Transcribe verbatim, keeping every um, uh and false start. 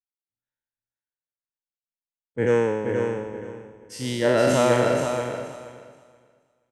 Pero, pero, sí, ya,